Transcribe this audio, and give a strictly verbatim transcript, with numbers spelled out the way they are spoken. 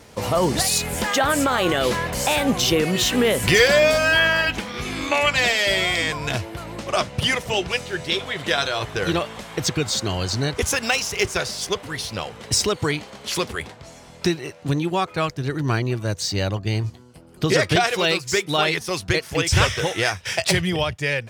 Hosts John Mino and Jim Schmidt. Good morning. What a beautiful winter day we've got out there. You know, it's a good snow, isn't it? It's a nice, it's a slippery snow. Slippery. Slippery. Did it, when you walked out, did it remind you of that Seattle game? Those yeah, are big kind flakes. Of those big like, flakes. It's those big it, flakes out there. Yeah. Jim, you walked in.